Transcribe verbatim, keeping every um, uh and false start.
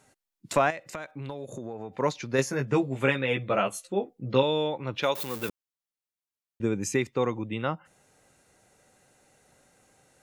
Това е, това е много хубав въпрос, чудесен е. Дълго време е братство, до началото на деветдесет и втора година.